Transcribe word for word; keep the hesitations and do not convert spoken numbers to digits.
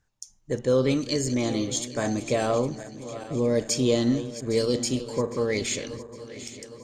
The building is managed by Miguel Laurentian Realty Corporation.